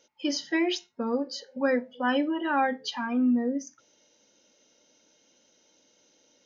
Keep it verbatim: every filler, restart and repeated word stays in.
His first boats were plywood hard-chine Moose class.